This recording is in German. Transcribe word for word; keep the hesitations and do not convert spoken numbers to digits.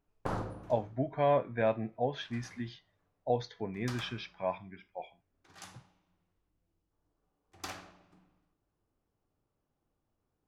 Auf Buka werden ausschließlich austronesische Sprachen gesprochen.